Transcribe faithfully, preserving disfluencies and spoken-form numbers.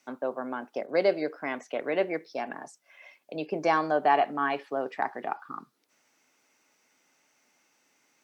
month over month, get rid of your cramps, get rid of your P M S. And you can download that at my flow tracker dot com.